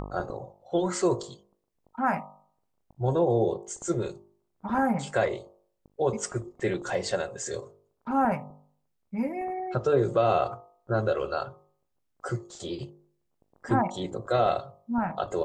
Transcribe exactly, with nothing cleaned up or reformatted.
あの、包装機、はい。物を包むはい。機械を作ってる会社なんですよ。はい。ええ、例えば、なんだろうな、クッキークッはい。キーとか、はい。あと